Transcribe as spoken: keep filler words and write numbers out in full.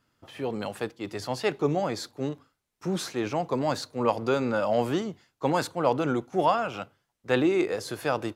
absurde, mais en fait qui est essentiel. Comment est-ce qu'on pousse les gens? Comment est-ce qu'on leur donne envie? Comment est-ce qu'on leur donne le courage d'aller se faire des